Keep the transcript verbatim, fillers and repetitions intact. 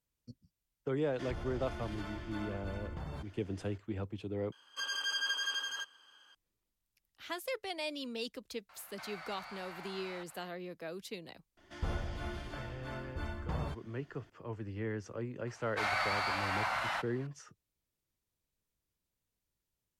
So yeah, like we're that family. We we, uh, we give and take. We help each other out. Has there been any makeup tips that you've gotten over the years that are your go-to now? Uh, God, with makeup over the years, I, I started with that in my makeup experience.